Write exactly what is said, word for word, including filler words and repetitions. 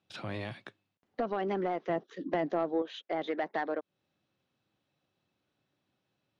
hallják. Tavaly nem lehetett bent alvós Erzsébet táborok.